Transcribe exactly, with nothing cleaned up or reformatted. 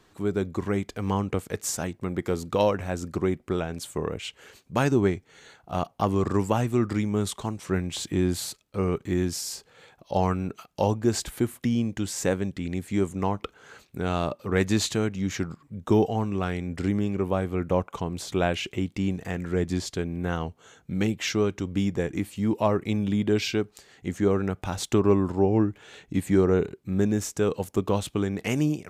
with a great amount of excitement because God has great plans for us. By the way, uh, our Revival Dreamers Conference is uh, is on August fifteenth to seventeenth. If you have not uh, registered, you should go online, dreaming revival dot com slash eighteen, and register now. Make sure to be there. If you are in leadership, if you are in a pastoral role, if you are a minister of the gospel in any